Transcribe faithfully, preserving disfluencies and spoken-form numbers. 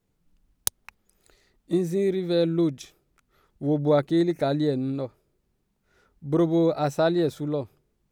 Inzin river lodge wobuaki likalienno brobo asali esulo